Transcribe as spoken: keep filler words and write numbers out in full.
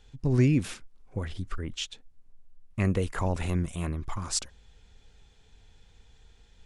believe what he preached, and they called him an impostor.